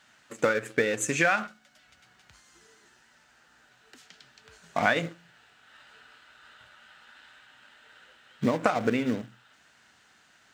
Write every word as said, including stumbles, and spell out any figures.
Tá o F P S já. Vai. Não tá abrindo.